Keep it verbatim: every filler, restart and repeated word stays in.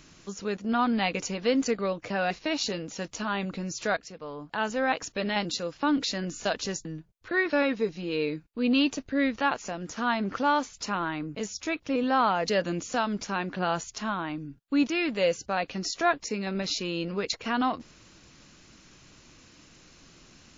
with non-negative integral coefficients are time-constructible, as are exponential functions such as n. Proof overview. We need to prove that some time class time is strictly larger than some time class time. We do this by constructing a machine which cannot